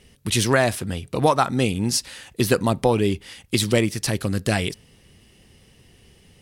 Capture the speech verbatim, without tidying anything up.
which is rare for me. But what that means is that my body is ready to take on the day.